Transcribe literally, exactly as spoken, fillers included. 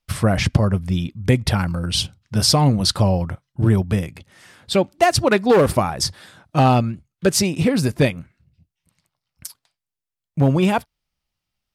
fresh part of the Big Timers. The song was called Real Big. So that's what it glorifies. Um, but see, here's the thing. When we have